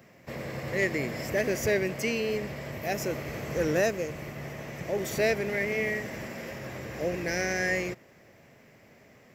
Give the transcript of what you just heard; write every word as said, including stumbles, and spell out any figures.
Look at these. That's a seventeen. That's a eleven. oh seven right here. oh nine.